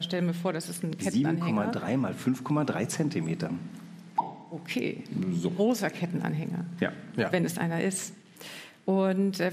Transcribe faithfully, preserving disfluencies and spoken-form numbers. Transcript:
Stell mir vor, das ist ein Kettenanhänger. sieben Komma drei mal fünf Komma drei Zentimeter. Okay, so großer Kettenanhänger, ja, ja. Wenn es einer ist. Und äh,